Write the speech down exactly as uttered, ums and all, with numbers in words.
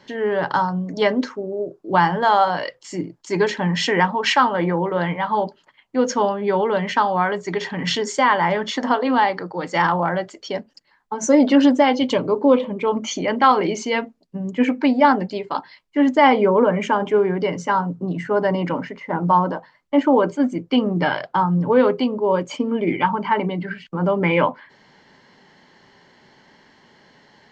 是嗯，沿途玩了几几个城市，然后上了游轮，然后又从游轮上玩了几个城市下来，又去到另外一个国家玩了几天。啊，所以就是在这整个过程中体验到了一些嗯，就是不一样的地方。就是在游轮上就有点像你说的那种是全包的，但是我自己订的，嗯，我有订过青旅，然后它里面就是什么都没有。